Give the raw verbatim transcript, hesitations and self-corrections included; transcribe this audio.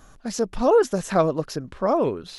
I suppose that's how it looks in prose.